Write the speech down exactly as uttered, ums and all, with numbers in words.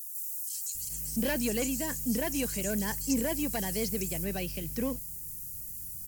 Radio Lérida, Radio Gerona y Radio Panadés de Villanueva y Geltrú